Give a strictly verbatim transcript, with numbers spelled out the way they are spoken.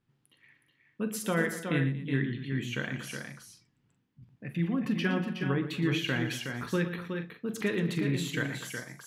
Let's start, Let's start in, in your E Q strengths. If you want if to you jump want to jump right to your strengths, strengths click, click, let's get into these strengths.